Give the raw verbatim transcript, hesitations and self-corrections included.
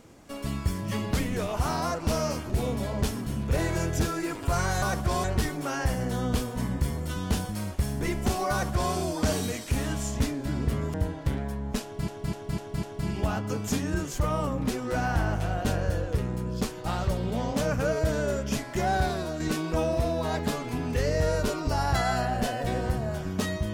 You'll be a hard luck woman, baby, till you find I go and you man. Before I go, let me kiss you, wipe the tears from your eyes. I don't wanna hurt you, girl. You know I couldn't ever lie.